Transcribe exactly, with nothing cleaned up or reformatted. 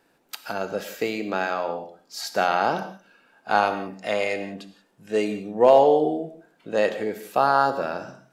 uh, the female star, um, and the role that her father